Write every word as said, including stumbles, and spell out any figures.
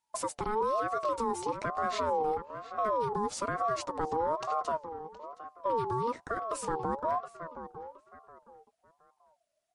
Со стороны я выглядела слегка блаженной, но мне было все равно, что подумают люди. Мне было легко и свободно.